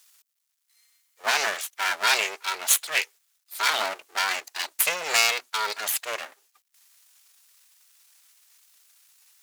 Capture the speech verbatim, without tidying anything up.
Runners are running on a street, followed by two men on a scooter.